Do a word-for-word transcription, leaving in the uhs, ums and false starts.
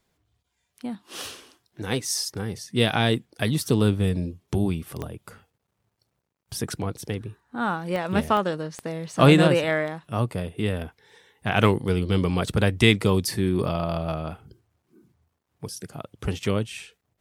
Yeah. Nice, nice. Yeah, I, I used to live in Bowie for like six months maybe. Oh, yeah. My yeah. father lives there, so oh, I know does? the area. Okay, yeah. I don't really remember much, but I did go to, uh, what's the college? Prince George?